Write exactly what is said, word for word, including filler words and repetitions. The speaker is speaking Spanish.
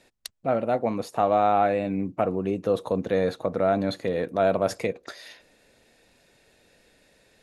La verdad, cuando estaba en parvulitos con tres cuatro años, que la verdad es que